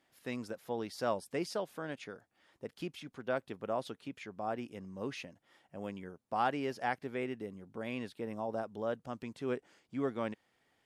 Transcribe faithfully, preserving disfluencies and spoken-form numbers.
things that Foley sells. They sell furniture that keeps you productive, but also keeps your body in motion. And when your body is activated and your brain is getting all that blood pumping to it, you are going to